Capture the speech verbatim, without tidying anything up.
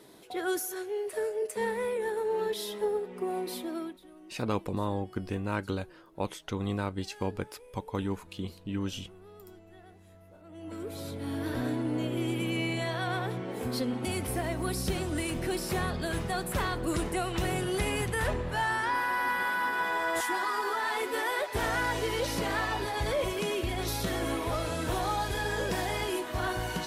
Siadał pomału, gdy nagle odczuł nienawiść wobec pokojówki Józi.